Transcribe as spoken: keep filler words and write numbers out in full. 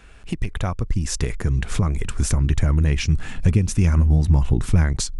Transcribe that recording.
He picked up a pea stick and flung it with some determination against the animal's mottled flanks.